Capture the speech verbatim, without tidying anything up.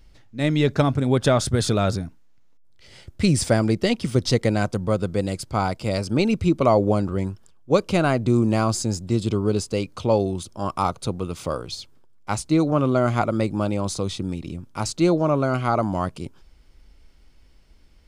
Name your company, what y'all specialize in. Peace, family. Thank you for checking out the Brother Ben X podcast. Many people are wondering, what can I do now since digital real estate closed on October the first? I still want to learn how to make money on social media. I still want to learn how to market.